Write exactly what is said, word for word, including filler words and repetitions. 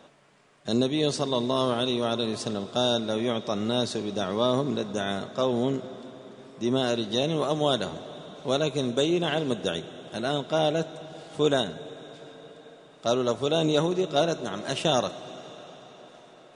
النبي صلى الله عليه وعلى وسلم قال: لو يعطى الناس بدعواهم لادعى قوم دماء رجال وأموالهم، ولكن بين على المدعي. الآن قالت فلان، قالوا له فلان يهودي، قالت نعم، أشارت